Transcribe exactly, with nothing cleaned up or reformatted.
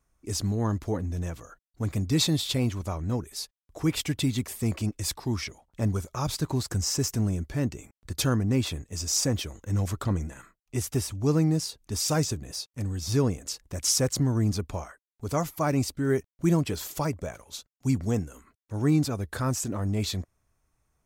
is more important than ever. When conditions change without notice, quick strategic thinking is crucial, and with obstacles consistently impending, determination is essential in overcoming them. It's this willingness, decisiveness, and resilience that sets Marines apart. With our fighting spirit, we don't just fight battles, we win them. Marines are the constant our nation